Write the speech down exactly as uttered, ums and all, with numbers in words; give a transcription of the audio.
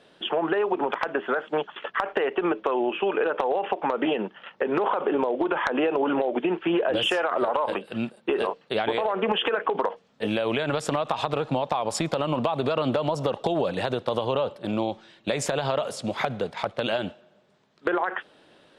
اسمهم لا يوجد متحدث رسمي حتى يتم الوصول الى توافق ما بين النخب الموجوده حاليا والموجودين في الشارع العراقي. يعني وطبعا دي مشكله كبرى. لو لينا بس نقطع حضرتك مقاطعه بسيطه، لانه البعض بيرى ان ده مصدر قوه لهذه التظاهرات، انه ليس لها راس محدد حتى الان. بالعكس